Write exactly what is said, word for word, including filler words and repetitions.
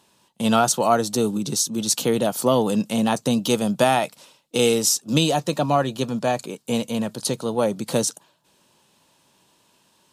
You know, that's what artists do. We just we just carry that flow. And, and I think giving back is me. I think I'm already giving back in, in a particular way because